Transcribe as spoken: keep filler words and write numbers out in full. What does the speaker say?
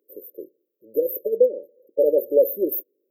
«Господа!» провозгласил